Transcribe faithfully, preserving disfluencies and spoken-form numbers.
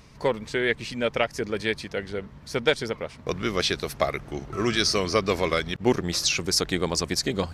Korn czy jakieś inne atrakcje dla dzieci, także serdecznie zapraszam. Odbywa się to w parku. Ludzie są zadowoleni. Burmistrz Wysokiego Mazowieckiego